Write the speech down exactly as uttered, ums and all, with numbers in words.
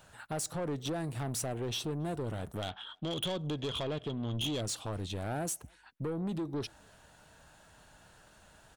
از کار جنگ هم سررشته ندارد و معتاد به دخالت منجی از خارج است، به امید گشت